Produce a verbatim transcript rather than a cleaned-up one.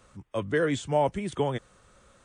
a very small piece going